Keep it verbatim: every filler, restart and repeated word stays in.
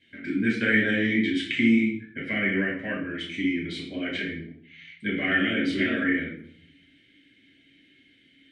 In this day and age is key, and finding the right partner is key in the supply chain environment as we are in.